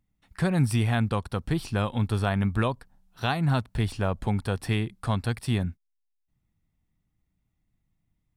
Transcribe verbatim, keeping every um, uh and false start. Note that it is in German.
können Sie Herrn Doktor Pichler unter seinem Blog reinhardpichler punkt a t kontaktieren.